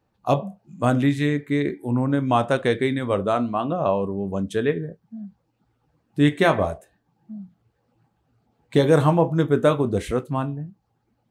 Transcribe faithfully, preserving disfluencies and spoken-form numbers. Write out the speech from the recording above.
अब मान लीजिए कि उन्होंने माता कैकेयी ने वरदान मांगा और वो वन चले गए, तो ये क्या बात है कि अगर हम अपने पिता को दशरथ मान लें